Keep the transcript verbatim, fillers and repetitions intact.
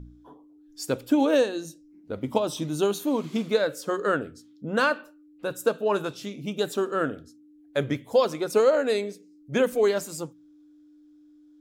Step two is that because she deserves food, he gets her earnings. Not that step one is that she he gets her earnings. And because he gets her earnings, therefore he has to support